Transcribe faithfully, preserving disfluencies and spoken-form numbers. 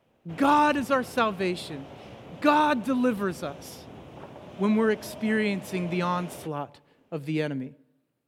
God is our salvation. God delivers us when we're experiencing the onslaught of the enemy.